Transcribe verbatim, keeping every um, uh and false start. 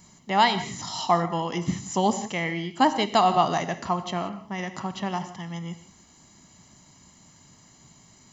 that one is horrible. It's so scary cause they talk about like the culture like the culture last time and it's